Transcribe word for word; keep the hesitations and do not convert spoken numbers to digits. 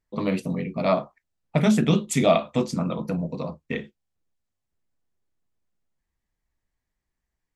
求める人もいるから、果たしてどっちがどっちなんだろうって思うことがあって、